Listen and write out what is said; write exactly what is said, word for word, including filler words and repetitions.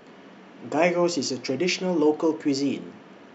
Gyros IS A Traditional Local Cuisine